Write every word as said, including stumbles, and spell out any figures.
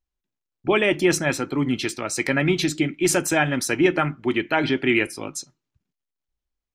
Более тесное сотрудничество с Экономическим и социальным советом будет также приветствоваться.